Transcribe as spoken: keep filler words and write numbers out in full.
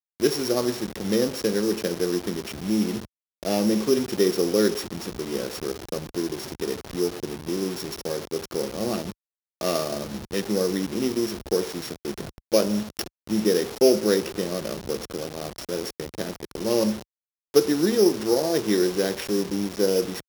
This is obviously the command center, which has everything that you need, um, including today's alerts. You can simply uh, sort of thumb through this to get a feel for the news as far as what's going on. Um, and if you want to read any of these, of course, you simply hit the button. You get a full breakdown of what's going on, so that is fantastic alone. But the real draw here is actually these uh, these